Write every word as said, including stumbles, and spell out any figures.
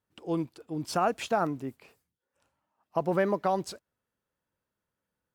und, und selbstständig. Aber wenn man ganz